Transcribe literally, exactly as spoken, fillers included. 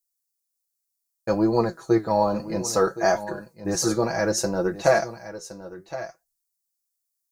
and we want to click on insert after. This is going to add us another tab.